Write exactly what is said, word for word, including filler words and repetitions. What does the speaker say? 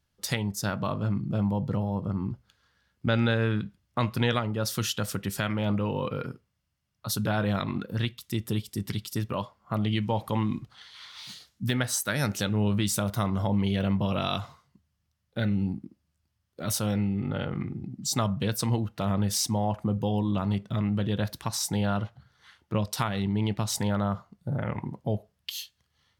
tänkt så här bara, vem, vem var bra, vem... Men eh, Anthony Elangas första fyrtiofem är ändå... Eh, alltså där är han riktigt, riktigt, riktigt bra. Han ligger bakom det mesta egentligen och visar att han har mer än bara en... Alltså en um, snabbhet som hotar. Han är smart med boll. Han, han väljer rätt passningar. Bra timing i passningarna. Um, och